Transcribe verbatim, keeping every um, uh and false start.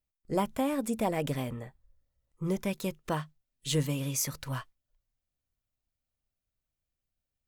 La terre dit à la graine: « Ne t'inquiète pas, je veillerai sur toi. »